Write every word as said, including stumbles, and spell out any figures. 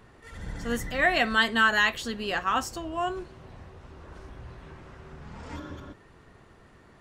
So this area might not actually be a hostile one.